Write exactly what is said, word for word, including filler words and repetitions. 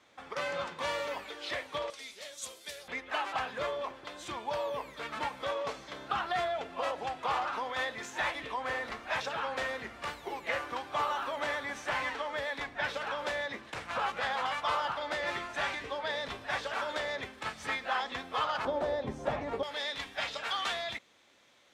Brocou, chegou e trabalhou, suou, mudou, valeu, o povo cola com ele, segue com ele, fecha com ele, o gueto cola com ele, segue com ele, fecha com ele, favela cola com ele, segue com ele, fecha com ele, cidade cola com ele, segue com ele.